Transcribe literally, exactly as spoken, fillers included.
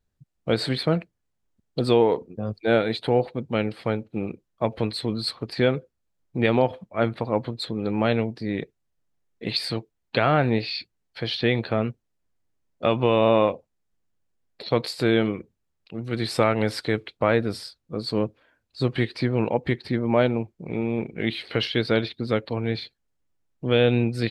Weißt du, wie ich meine? Also, Ja. ja, ich tue auch mit meinen Freunden ab und zu diskutieren. Und die haben auch einfach ab und zu eine Meinung, die ich so gar nicht verstehen kann. Aber trotzdem würde ich sagen, es gibt beides. Also subjektive und objektive Meinung. Hm, Ich verstehe es ehrlich gesagt auch nicht, wenn sich